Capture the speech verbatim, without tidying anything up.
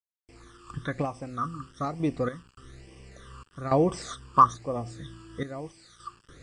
একটা ক্লাসের নাম যার ভিতরে রাউটস পাস করা আছে। এই রাউটস